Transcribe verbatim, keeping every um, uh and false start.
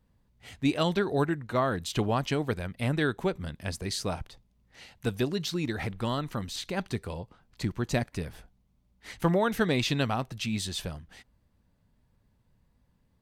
The elder ordered guards to watch over them and their equipment as they slept. The village leader had gone from skeptical to protective. For more information about the Jesus Film,